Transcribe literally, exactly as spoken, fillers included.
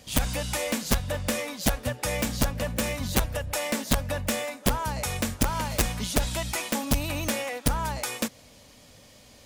Shakti, Shakti, Shakti, Shakti, Shakti, Shakti, hi, hi, Shakti.